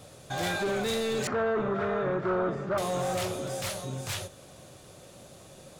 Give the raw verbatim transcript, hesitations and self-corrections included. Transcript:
میدونی خیلی دوست دارم